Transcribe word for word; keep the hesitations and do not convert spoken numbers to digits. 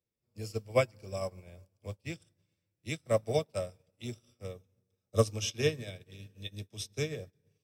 не забывать главное. Вот их, их работа, их размышления и не, не пустые,